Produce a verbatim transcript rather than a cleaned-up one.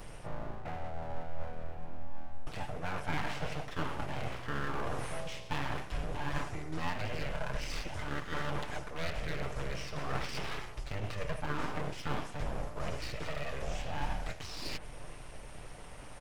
Into the fountain something which is uh,